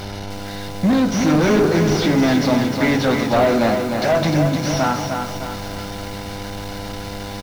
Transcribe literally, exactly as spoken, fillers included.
Notes the little instruments on the page of the violin, darting into sound.